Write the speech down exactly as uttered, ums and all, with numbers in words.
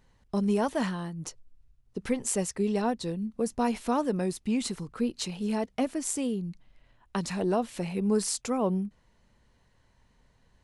On the other hand, the Princess Guilladun was by far the most beautiful creature he had ever seen, and her love for him was strong.